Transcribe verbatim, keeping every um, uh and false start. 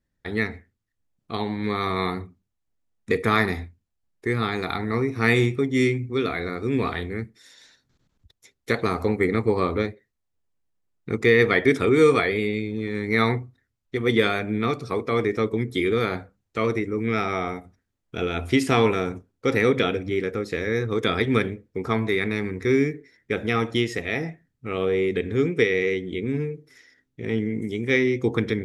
Anh nha, ông uh, đẹp trai này, thứ hai là ăn nói hay, có duyên, với lại là hướng ngoại nữa. Chắc là công việc nó phù hợp đây. Ok, vậy cứ thử vậy, nghe không? Chứ bây giờ nói khẩu tôi thì tôi cũng chịu đó à. Tôi thì luôn là là là phía sau, là có thể hỗ trợ được gì là tôi sẽ hỗ trợ hết mình. Còn không thì anh em mình cứ gặp nhau chia sẻ, rồi định hướng về những những cái cuộc hành trình